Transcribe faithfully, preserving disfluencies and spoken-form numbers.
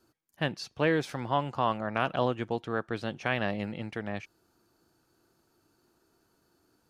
Hence, players from Hong Kong are not eligible to represent China in international.